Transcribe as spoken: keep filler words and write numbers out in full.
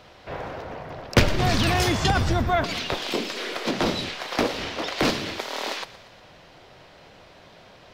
There's an enemy shock trooper!